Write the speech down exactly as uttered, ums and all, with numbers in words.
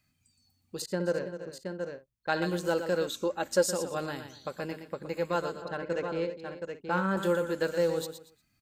उसके अंदर उसके अंदर काली मिर्च डालकर उसको अच्छा सा उबालना है। पकाने पकने के बाद देखिए कहाँ जोड़ों पे दर्द है वो